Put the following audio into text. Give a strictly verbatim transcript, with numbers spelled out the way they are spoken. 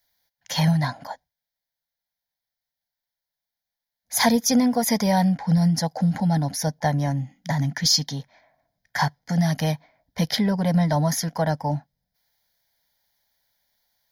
개운한 것. 살이 찌는 것에 대한 본원적 공포만 없었다면 나는 그 시기 가뿐하게 백 킬로그램을 넘었을 거라고